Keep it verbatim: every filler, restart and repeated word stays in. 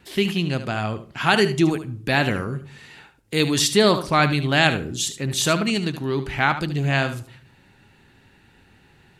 thinking about how to do it better. It was still climbing ladders, and somebody in the group happened to have